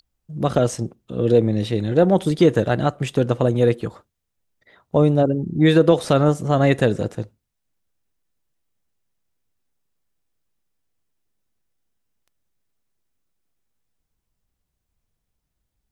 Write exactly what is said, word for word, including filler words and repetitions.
Bakarsın RAM'ine şeyine. RAM otuz iki yeter. Hani altmış dörde falan gerek yok. Oyunların yüzde doksanı sana yeter zaten.